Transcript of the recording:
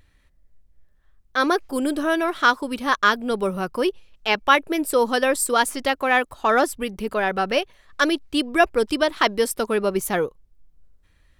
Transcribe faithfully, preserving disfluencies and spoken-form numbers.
আমাক কোনো ধৰণৰ সা সুবিধা আগনবঢ়োৱাকৈ এপাৰ্টমেণ্ট চৌহদৰ চোৱা চিতা কৰাৰ খৰচ বৃদ্ধি কৰাৰ বাবে আমি তীব্ৰ প্ৰতিবাদ সাব্যস্ত কৰিব বিচাৰোঁ।